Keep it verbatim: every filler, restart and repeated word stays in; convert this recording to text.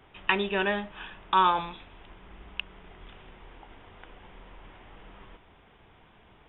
and you're gonna um